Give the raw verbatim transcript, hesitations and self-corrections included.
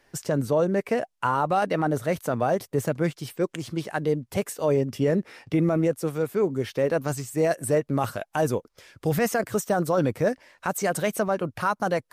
Christian Solmecke, aber der Mann ist Rechtsanwalt, deshalb möchte ich wirklich mich an dem Text orientieren, den man mir zur Verfügung gestellt hat, was ich sehr selten mache. Also, Professor Christian Solmecke hat sich als Rechtsanwalt und Partner der